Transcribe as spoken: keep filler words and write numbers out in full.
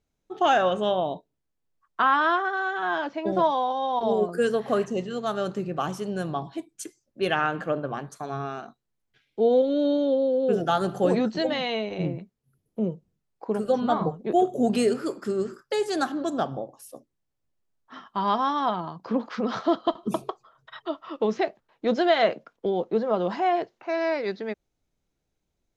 파에 와서 아, 어, 어, 생선. 그래서 거기 제주도 가면 되게 맛있는 막 횟집이랑 그런 데 많잖아. 그래서 오, 나는 어, 거의 그것, 응, 요즘에, 어, 그것만 그렇구나. 요- 먹고 고기 흑, 그 흑돼지는 한 번도 안 먹어봤어. 아, 그렇구나. 어, 생, 요즘에, 어, 요즘에 맞아. 해, 해, 요즘에